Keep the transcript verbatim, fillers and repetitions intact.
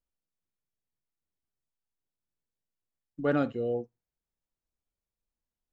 Bueno, yo